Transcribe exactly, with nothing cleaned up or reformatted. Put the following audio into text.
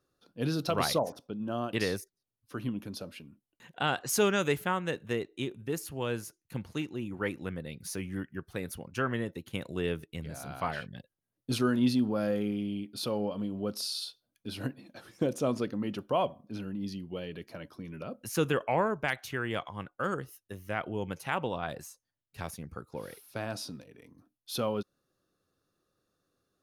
It is a type right. of salt, but not it is. for human consumption. Uh, so no, they found that that it, this was completely rate limiting. So your your plants won't germinate; they can't live in Gosh. this environment. Is there an easy way? So I mean, what's is there? I mean, that sounds like a major problem. Is there an easy way to kind of clean it up? So there are bacteria on Earth that will metabolize calcium perchlorate. Fascinating. So.